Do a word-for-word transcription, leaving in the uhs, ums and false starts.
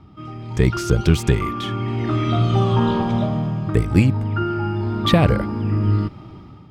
takes center stage. They leap, chatter,